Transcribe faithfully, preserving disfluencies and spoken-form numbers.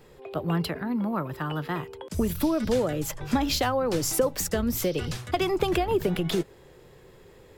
but want to earn more with Olivette. With four boys, my shower was Soap Scum City. I didn't think anything could keep...